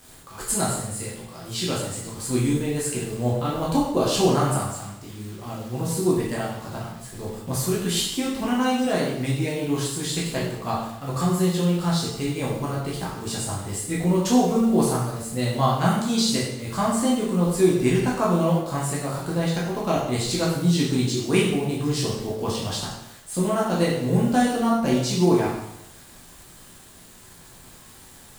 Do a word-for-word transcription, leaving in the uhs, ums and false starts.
忽那先生とか西浦先生とかすごい有名ですけれども、あのまあトップは蕭南山さんっていうあのものすごいベテランの方なんですけど、まあ、それと引きを取らないぐらいメディアに露出してきたりとか、あの感染症に関して提言を行ってきたお医者さんです。でこの張文宏さんがですね、まあ、南京市で感染力の強いデルタ株の感染が拡大したことからしちがつにじゅうくにちウェイボーに文章を投稿しました。その中で問題となった一部をや